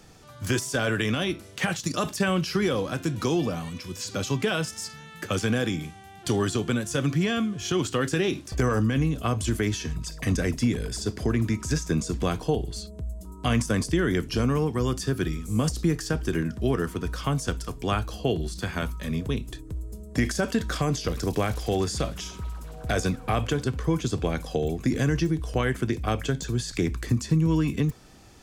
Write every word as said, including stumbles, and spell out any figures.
This Saturday night, catch the Uptown Trio at the Go Lounge with special guests, Cousin Eddie. Doors open at seven p.m., show starts at eight. There are many observations and ideas supporting the existence of black holes. Einstein's theory of general relativity must be accepted in order for the concept of black holes to have any weight. The accepted construct of a black hole is such: as an object approaches a black hole, the energy required for the object to escape continually increases.